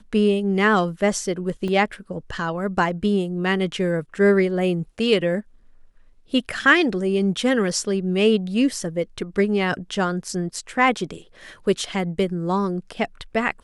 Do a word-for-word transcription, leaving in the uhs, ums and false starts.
being now vested with theatrical power by being manager of Drury Lane Theatre, he kindly and generously made use of it to bring out Jonson's tragedy, which had been long kept back